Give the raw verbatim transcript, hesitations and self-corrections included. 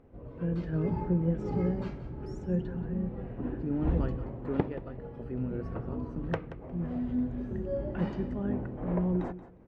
Burnt out from yesterday. So tired. Do you want to like? Do you want to get like a coffee and one of those stuff or something? No. I did like one.